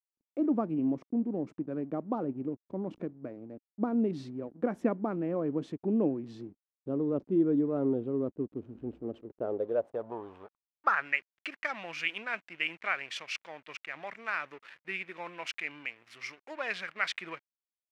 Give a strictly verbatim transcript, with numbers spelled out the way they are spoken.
E lo facciamo con un ospite Gabbale che lo conosce bene, Bannesio. Grazie a Banne oggi può essere con noi. Sì. Saluto a te, Giovanni, saluto a tutti, sono ascoltando, grazie a voi. Banne, cerchiamo innanzi di entrare in sos contos che ha mornato, di conoscere in mezzo, o essere nasci due